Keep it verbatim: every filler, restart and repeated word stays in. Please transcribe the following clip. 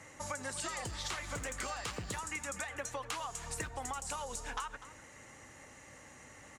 From the soul, straight from the gut. Y'all need to back the fuck up. Step on my toes. I